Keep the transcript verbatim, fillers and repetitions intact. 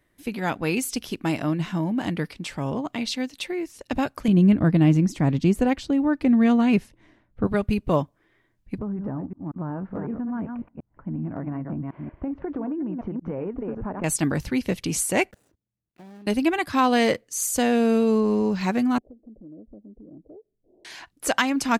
figure out ways to keep my own home under control, I share the truth about cleaning and organizing strategies that actually work in real life for real people. People who don't love or even like cleaning and organizing. Thanks for joining me today. This is podcast number three fifty-six. I think I'm going to call it, So Having Lots of Containers Doesn't Do Answers. So I am talking